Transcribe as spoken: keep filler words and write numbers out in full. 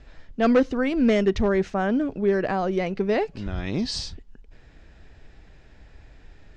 Number three, Mandatory Fun, Weird Al Yankovic. Nice.